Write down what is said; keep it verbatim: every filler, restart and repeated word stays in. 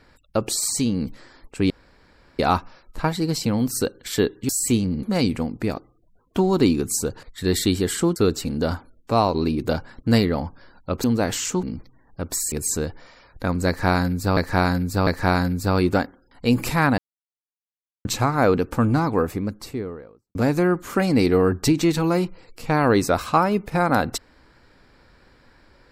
obscene， 注意啊，它是一个形容词，是 obscene 那一种比较多的一个词，指的是一些说色情的、暴力的内容，呃，用在说 obscene 词。那我们再看，再看，再看，最后一段。In Canada, child pornography material, whether printed or digitally, carries a high penalty.